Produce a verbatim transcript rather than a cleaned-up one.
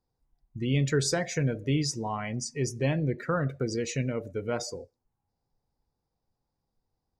The intersection of these lines is then the current position of the vessel.